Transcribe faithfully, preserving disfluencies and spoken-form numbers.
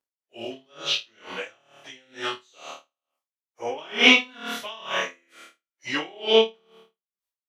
Almost without the announcer. Lane five, York